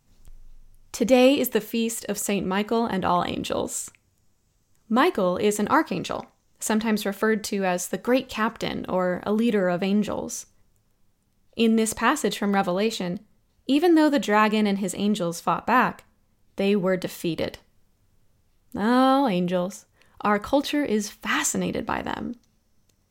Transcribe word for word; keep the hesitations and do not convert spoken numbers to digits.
Today is the feast of Saint Michael and all angels. Michael is an archangel, sometimes referred to as the great captain or a leader of angels. In this passage from Revelation, even though the dragon and his angels fought back, they were defeated. Oh, angels. Our culture is fascinated by them.